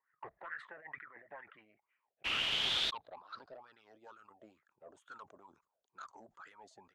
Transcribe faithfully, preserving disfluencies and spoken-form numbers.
కుక్కరిస్కో వంటికి వెళ్ళడానికి ఒక ప్రమాదకరమైన ఏరియాల నుండి నడుస్తున్నప్పుడు నాకు భయం వేసింది.